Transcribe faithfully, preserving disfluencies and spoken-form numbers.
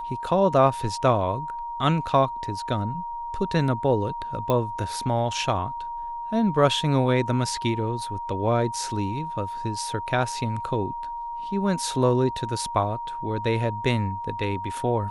He called off his dog, uncocked his gun, put in a bullet above the small shot, and brushing away the mosquitoes with the wide sleeve of his Circassian coat, he went slowly to the spot where they had been the day before.